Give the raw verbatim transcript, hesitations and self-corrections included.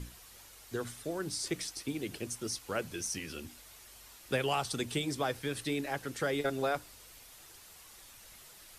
They're four and sixteen against the spread this season. They lost to the Kings by fifteen after Trae Young left.